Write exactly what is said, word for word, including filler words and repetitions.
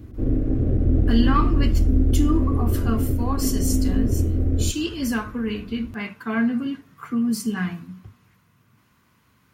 Along with two of her four sisters, she is operated by Carnival Cruise Line.